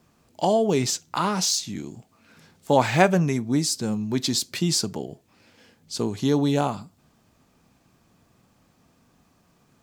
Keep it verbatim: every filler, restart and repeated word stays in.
always asks you for heavenly wisdom, which is peaceable. So here we are.